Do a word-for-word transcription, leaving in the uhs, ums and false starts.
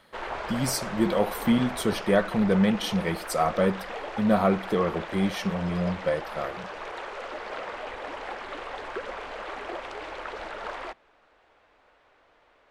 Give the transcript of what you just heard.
Dies wird auch viel zur Stärkung der Menschenrechtsarbeit innerhalb der Europäischen Union beitragen.